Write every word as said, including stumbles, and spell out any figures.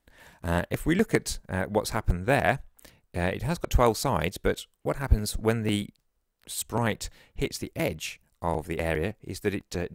Uh, if we look at uh, what's happened there, uh, it has got twelve sides, but what happens when the sprite hits the edge of the area is that it uh,